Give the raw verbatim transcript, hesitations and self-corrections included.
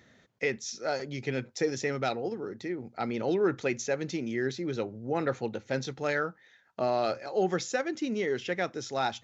It's uh, you can say the same about Olerud too. I mean, Olerud played seventeen years. He was a wonderful defensive player. Uh, over seventeen years, check out this slash,